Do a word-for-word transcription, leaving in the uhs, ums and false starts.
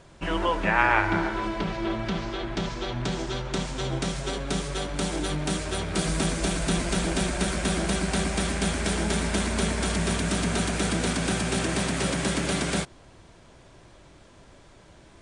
New lugar.